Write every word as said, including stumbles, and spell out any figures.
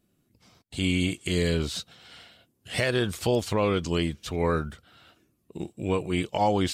he is headed full-throatedly toward what we always